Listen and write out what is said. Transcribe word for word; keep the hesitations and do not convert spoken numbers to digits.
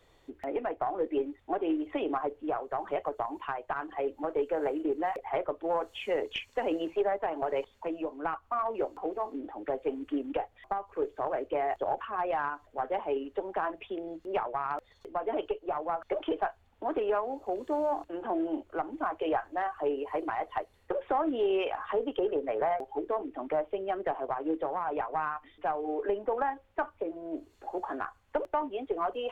誒，因為黨裏邊，我哋雖然話係自由黨係一個黨派，但係我哋嘅理念咧係一個 broad church， 即係意思咧，即係我哋係容納包容好多唔同嘅政見嘅，包括所謂嘅左派啊，或者係中間偏右啊，或者係極右啊。咁其實我哋有好多唔同諗法嘅人咧，係喺埋一齊。咁所以喺呢幾年嚟咧，好多唔同嘅聲音就係話要左啊右啊，就令到咧執政好困難。咁當然仲有啲